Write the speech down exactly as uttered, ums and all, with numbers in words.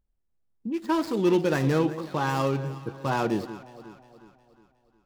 Can you tell us a little bit? I know cloud, the cloud is